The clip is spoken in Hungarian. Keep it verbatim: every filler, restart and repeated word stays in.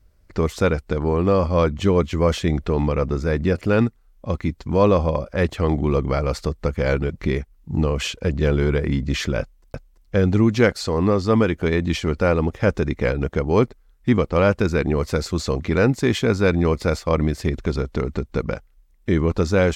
Viktor szerette volna, ha George Washington marad az egyetlen, akit valaha egyhangulag választottak elnökké. Nos, egyelőre így is lett. Andrew Jackson az Amerikai Egyesült Államok hetedik elnöke volt, hivatalát ezernyolcszázhuszonkilenc és ezernyolcszázharminchét között töltötte be. Ő volt az első